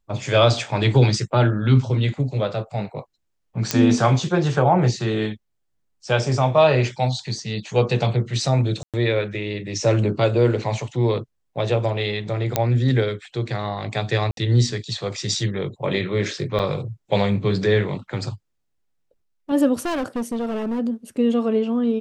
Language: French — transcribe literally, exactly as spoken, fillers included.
Enfin, tu verras si tu prends des cours, mais c'est pas le premier coup qu'on va t'apprendre, quoi. Donc c'est c'est Mm. un petit peu différent, mais c'est c'est assez sympa et je pense que c'est, tu vois, peut-être un peu plus simple de trouver euh, des, des salles de paddle, enfin surtout, euh, on va dire dans les dans les grandes villes, euh, plutôt qu'un qu'un terrain de tennis euh, qui soit accessible pour aller jouer, je sais pas, euh, pendant une pause déj ou un truc comme ça. Ah, c'est pour ça alors que c'est genre à la mode. Parce que genre les gens, ils